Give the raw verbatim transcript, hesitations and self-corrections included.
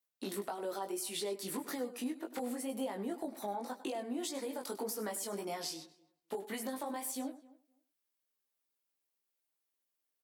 Il vous parlera des sujets qui vous préoccupent pour vous aider à mieux comprendre et à mieux gérer votre consommation d'énergie. Pour plus d'informations,